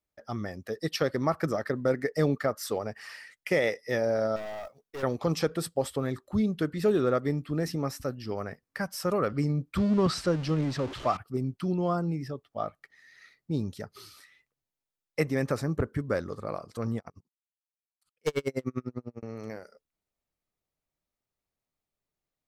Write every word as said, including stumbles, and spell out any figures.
a mente, e cioè che Mark Zuckerberg è un cazzone, che eh, era un concetto esposto nel quinto episodio della ventunesima stagione. Cazzarola, ventuno stagioni di South Park, ventuno anni di South Park, minchia, e diventa sempre più bello tra l'altro ogni anno. E, mm,